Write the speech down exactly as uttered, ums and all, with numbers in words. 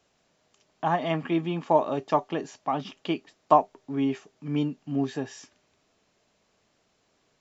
I am craving for a Chocolate Sponge Cake Topped with Mint Mousses